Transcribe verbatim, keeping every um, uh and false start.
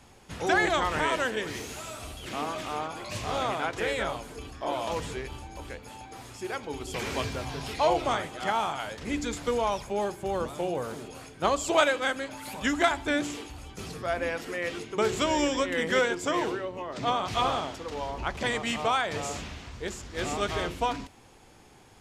Ooh, damn, counter, counter hit. hit. Uh, uh, uh, not there, damn. Oh, oh, shit. Okay. See, that move is so fucked up. Oh, oh my God. God. He just threw out four, four, four. Don't sweat it, Lemon. You got this. This fat ass man just threw But Zulu looking good, too. Real hard. Uh, uh. To the wall. I can't uh, be biased. Uh, it's it's uh, looking uh, fucked.